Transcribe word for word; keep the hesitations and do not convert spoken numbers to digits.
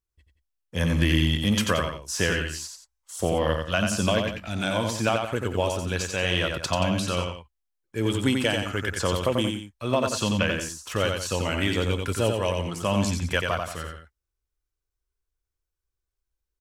in the Integral series for Leinster United. And obviously that cricket wasn't List A at the time, so it was weekend cricket, so it was probably a lot of Sundays throughout the summer. And he was like, look, there's no problem as long as you can get back for